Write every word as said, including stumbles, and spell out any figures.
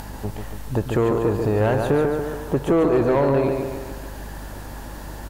The jewel is the answer. The jewel is only